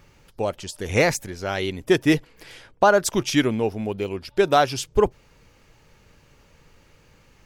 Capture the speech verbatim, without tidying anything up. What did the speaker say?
Transportes Terrestres, a A N T T, para discutir o novo modelo de pedágios proposto